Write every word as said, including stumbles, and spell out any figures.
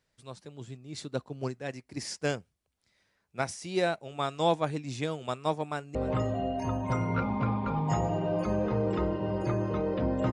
nós temos o início da comunidade cristã. Nascia uma nova religião, uma nova maneira.